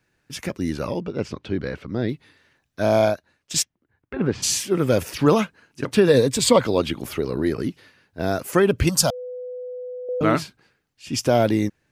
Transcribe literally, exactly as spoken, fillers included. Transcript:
It's a couple of years old, but that's not too bad for me. Uh, just a bit of a sort of a thriller. Yep. It's a psychological thriller, really. Uh, Freida Pinto. No. She starred in